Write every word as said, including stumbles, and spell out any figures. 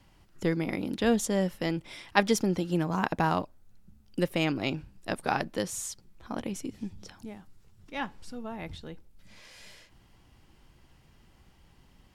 through Mary and Joseph. And I've just been thinking a lot about the family of God this holiday season. So yeah. Yeah, so have I actually.